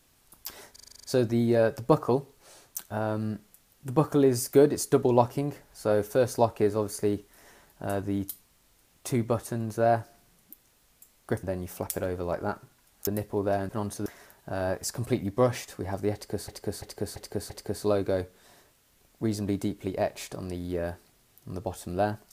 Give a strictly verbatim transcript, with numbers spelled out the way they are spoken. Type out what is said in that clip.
So the uh, the buckle, um, the buckle is good. It's double locking. So first lock is obviously uh, the two buttons there. Grip, then you flap it over like that. The nipple there and onto the, uh, it's completely brushed. We have the Eticus Eticus Eticus Eticus Eticus logo reasonably deeply etched on the uh, on the bottom there.